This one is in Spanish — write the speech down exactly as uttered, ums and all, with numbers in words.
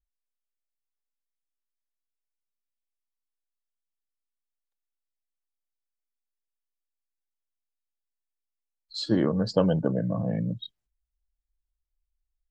Sí, honestamente me imagino.